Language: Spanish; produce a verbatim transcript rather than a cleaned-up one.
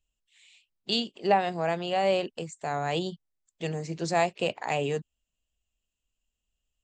y la mejor amiga de él estaba ahí. Yo no sé si tú sabes que a ellos